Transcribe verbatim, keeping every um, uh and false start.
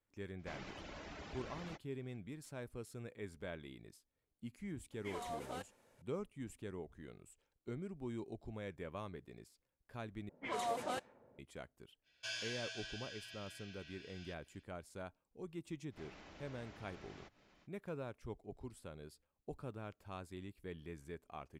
özelliklerindendir. Kur'an-ı Kerim'in bir sayfasını ezberleyiniz. iki yüz kere okuyunuz, dört yüz kere okuyunuz. Ömür boyu okumaya devam ediniz. Kalbiniz olacaktır. Eğer okuma esnasında bir engel çıkarsa o geçicidir, hemen kaybolur. Ne kadar çok okursanız o kadar tazelik ve lezzet artacaktır.